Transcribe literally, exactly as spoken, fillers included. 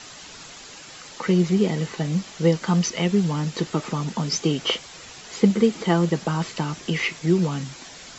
Crazy Elephant welcomes everyone to perform on stage. Simply tell the bar staff if you want.